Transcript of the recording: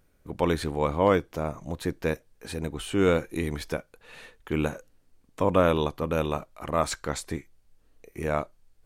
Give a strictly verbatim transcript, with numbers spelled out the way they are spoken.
kun poliisi voi hoitaa, mutta sitten se niin kuin syö ihmistä kyllä todella, todella raskasti ja